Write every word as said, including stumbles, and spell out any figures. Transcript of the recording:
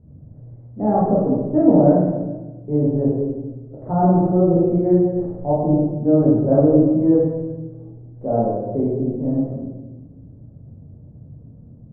Now, something similar is this economy cordless shear, often known as a Beverly shear. It's got a safety pin.